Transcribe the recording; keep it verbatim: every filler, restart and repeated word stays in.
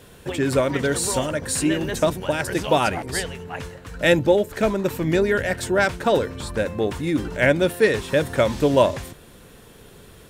onto their sonic sealed tough plastic bodies. And both come in the familiar X-Wrap colors that both you and the fish have come to love.